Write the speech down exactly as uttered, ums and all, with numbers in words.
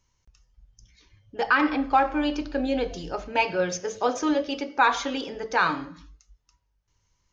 The unincorporated community of Meggers is also located partially in the town.